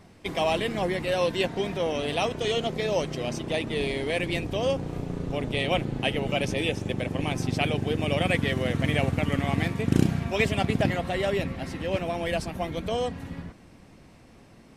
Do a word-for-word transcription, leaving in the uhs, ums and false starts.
En Cabalén nos había quedado diez puntos del auto y hoy nos quedó ocho, así que hay que ver bien todo, porque bueno, hay que buscar ese diez de performance. Si ya lo pudimos lograr, hay que bueno, venir a buscarlo nuevamente, porque es una pista que nos caía bien. Así que bueno, vamos a ir a San Juan con todo.